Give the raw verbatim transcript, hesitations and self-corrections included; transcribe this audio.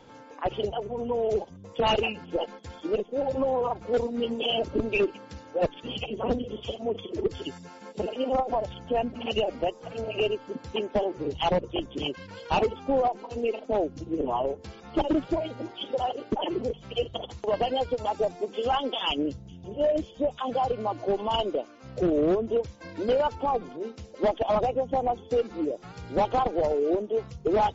akhirnya perlu cari perlu laporannya sendiri. Tapi kami semua sendiri. Ini orang sekian tidak datang dari simpel harus jadi harus kuat menirau beliau. Harus kuat mencari harus kita. Makanya sebagai penjelangkan, Yesus angkari makomanda kuundu nevakazi vakatosana serbia vakarwa undu